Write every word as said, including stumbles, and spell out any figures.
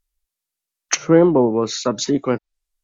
Trimble was subsequently